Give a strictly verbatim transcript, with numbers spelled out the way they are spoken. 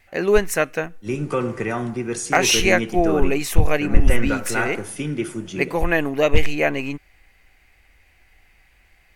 Heldu entzat, Lincoln crea un diversivo per i mietitori, permettendo a Clark fin di fuggire. Lekornen udaberrian egin